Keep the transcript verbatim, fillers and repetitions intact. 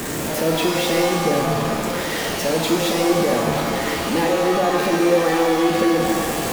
Tell the truth, shame the devil. Tell the truth, shame the devil. Not everybody can be around when you